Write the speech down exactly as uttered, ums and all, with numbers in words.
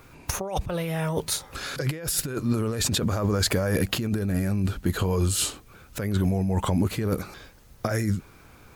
properly out? I guess the, the relationship I have with this guy, it came to an end because things got more and more complicated. I